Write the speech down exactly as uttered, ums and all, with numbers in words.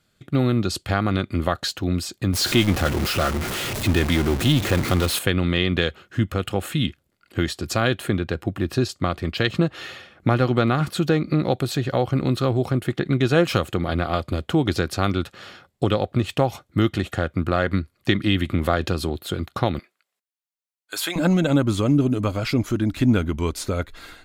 Entwicklungen des permanenten Wachstums ins Gegenteil umschlagen. In der Biologie kennt man das Phänomen der Hypertrophie. Höchste Zeit, findet der Publizist Martin Czechne, mal darüber nachzudenken, ob es sich auch in unserer hochentwickelten Gesellschaft um eine Art Naturgesetz handelt oder ob nicht doch Möglichkeiten bleiben, dem ewigen Weiter so zu entkommen. Es fing an mit einer besonderen Überraschung für den Kindergeburtstag.